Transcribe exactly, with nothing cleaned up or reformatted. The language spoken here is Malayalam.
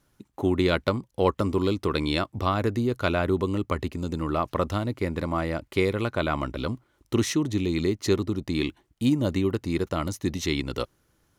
കൂടിയാട്ടം, ഓട്ടംതുള്ളൽ തുടങ്ങിയ ഭാരതീയ കലാരൂപങ്ങൾ പഠിക്കുന്നതിനുള്ള പ്രധാന കേന്ദ്രമായ കേരള കലാമണ്ഡലം തൃശ്ശൂർ ജില്ലയിലെ ചെറുതുരുത്തിയിൽ ഈ നദിയുടെ തീരത്താണ് സ്ഥിതി ചെയ്യുന്നത്.